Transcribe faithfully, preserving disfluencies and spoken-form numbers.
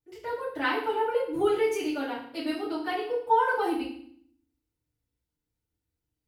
ସେଟା ମୁଁ ଟ୍ରାଏ କଲାବେଳେ ଭୁଲରେ ଚିରିଗଲା। ଏବେ ମୁଁ ଦୋକାନୀକୁ କଣ କହିବି?